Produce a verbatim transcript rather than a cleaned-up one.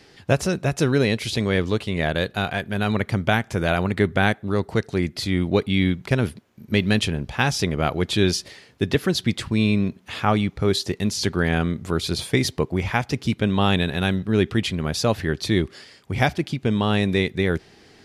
That's a that's a really interesting way of looking at it, uh, and I want to come back to that. I want to go back real quickly to what you kind of made mention in passing about, which is the difference between how you post to Instagram versus Facebook. We have to keep in mind, and, and I'm really preaching to myself here too, we have to keep in mind they, they are